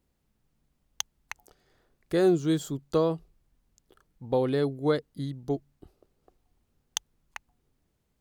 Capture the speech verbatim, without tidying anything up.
Kenzue suto bole we ibo.